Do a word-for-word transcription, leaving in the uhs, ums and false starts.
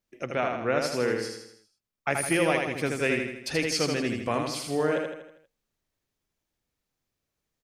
about wrestlers, I feel like because they take so many bumps for it,